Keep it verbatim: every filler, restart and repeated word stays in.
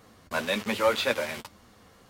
Man nennt mich Old Shatterhand.